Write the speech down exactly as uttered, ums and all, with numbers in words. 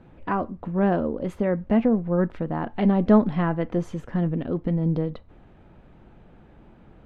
outgrow. Is there a better word for that? And I don't have it. This is kind of an open-ended